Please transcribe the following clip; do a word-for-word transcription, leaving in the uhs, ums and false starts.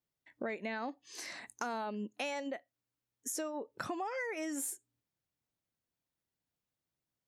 right now. Um, and so Komar is